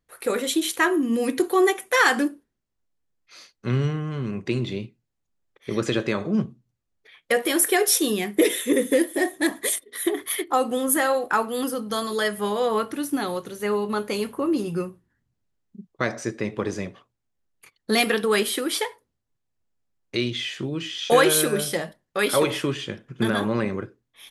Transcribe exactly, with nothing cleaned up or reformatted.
Porque hoje a gente está muito conectado. Hum, entendi. E você já tem algum? Eu tenho os que eu tinha. Alguns eu, alguns o dono levou, outros não, outros eu mantenho comigo. Quais que você tem, por exemplo? Lembra do Oi Xuxa? Oi, Xuxa. Oi Xuxa. Oi Ah, Oi, Xuxa. Xuxa. Não, Aham. não lembro.